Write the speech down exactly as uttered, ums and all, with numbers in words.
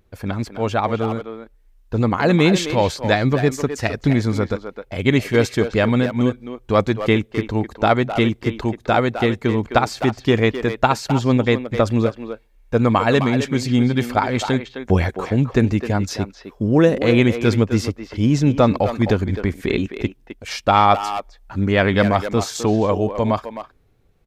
der Finanzbranche arbeitet, der normale Mensch draußen, der einfach jetzt der Zeitung ist und sagt, eigentlich hörst du ja permanent nur, dort wird Geld gedruckt, da wird Geld gedruckt, da wird Geld gedruckt, das wird gerettet, das muss man retten, das muss man... Der normale Mensch muss sich irgendwie die Frage stellen, woher kommt denn die ganze Kohle eigentlich, dass man diese Krisen dann auch wieder bewältigt? Staat, Amerika macht das so, Europa macht...